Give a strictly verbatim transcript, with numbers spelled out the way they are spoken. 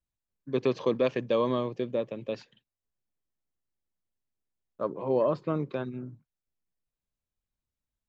بتدخل بقى في الدوامة وتبدأ تنتشر. طب هو أصلا كان